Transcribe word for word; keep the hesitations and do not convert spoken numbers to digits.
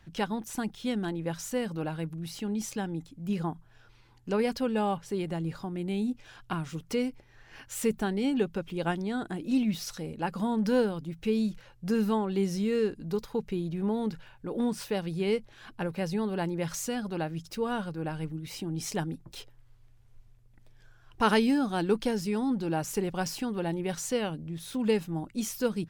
quarante-cinquième anniversaire de la révolution islamique d'Iran. L'ayatollah Sayyid Ali Khamenei a ajouté « Cette année, le peuple iranien a illustré la grandeur du pays devant les yeux d'autres pays du monde le onze février à l'occasion de l'anniversaire de la victoire de la révolution islamique. » Par ailleurs, à l'occasion de la célébration de l'anniversaire du soulèvement historique